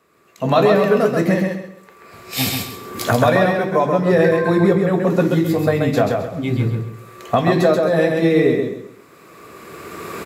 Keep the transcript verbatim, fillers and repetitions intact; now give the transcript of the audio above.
हमारे यहाँ पे ना देखें, हमारे यहाँ पे प्रॉब्लम ये है कि कोई भी अपने ऊपर तनकीद सुनना ही नहीं चाहता। हम ये चाहते हैं कि